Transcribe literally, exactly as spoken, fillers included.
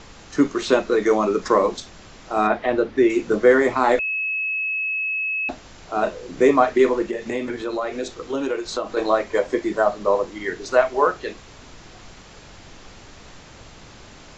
two percent that go into the probes, uh, and that the, the very high, uh, they might be able to get name, image, and likeness, but limited at something like uh, fifty thousand dollars a year. Does that work? And